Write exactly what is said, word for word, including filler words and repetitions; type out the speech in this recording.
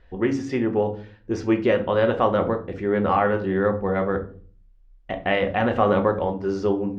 We'll reach the Senior Bowl this weekend on N F L Network. If you're in Ireland or Europe, wherever, uh, N F L Network on D A Z N.